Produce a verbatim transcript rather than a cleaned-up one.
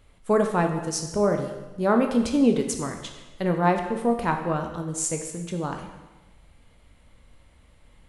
Fortified with this authority, the army continued its march and arrived before Capua on the sixth of July.